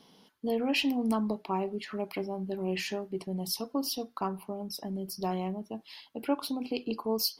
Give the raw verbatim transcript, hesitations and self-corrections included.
The irrational number pi, which represents the ratio between a circle's circumference and its diameter, approximately equals